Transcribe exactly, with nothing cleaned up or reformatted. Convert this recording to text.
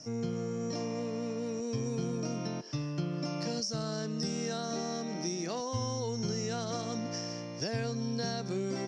'Cause I'm the um, the only um, there'll never